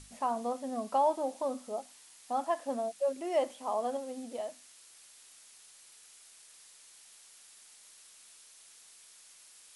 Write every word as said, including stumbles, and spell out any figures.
场都是那种高度混合，然后它可能就略调了那么一点。